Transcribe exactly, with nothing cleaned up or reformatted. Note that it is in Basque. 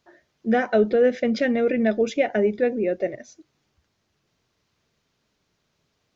Da autodefentsa neurri nagusia adituek diotenez.